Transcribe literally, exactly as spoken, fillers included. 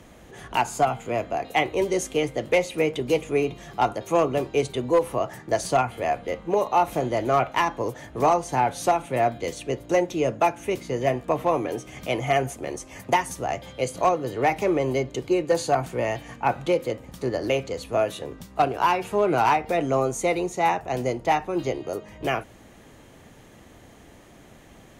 a software bug, and in this case the best way to get rid of the problem is to go for the software update. More often than not, Apple rolls out software updates with plenty of bug fixes and performance enhancements. That's why it's always recommended to keep the software updated to the latest version. On your iPhone or iPad, launch Settings app and then tap on General. Now